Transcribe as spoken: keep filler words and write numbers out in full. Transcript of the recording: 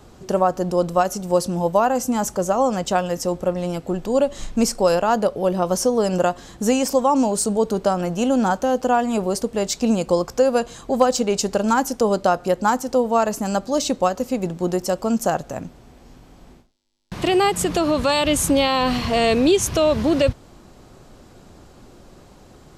Тривати до двадцять восьмого вересня, сказала начальниця управління культури міської ради Ольга Василиндра. За її словами, у суботу та неділю на Театральній виступлять шкільні колективи. Увечері чотирнадцятого та п'ятнадцятого вересня на площі Петефі відбудуться концерти. тринадцятого вересня місто буде